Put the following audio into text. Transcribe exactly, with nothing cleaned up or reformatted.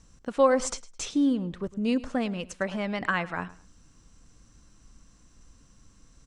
The forest teemed with new playmates for him and Ivra.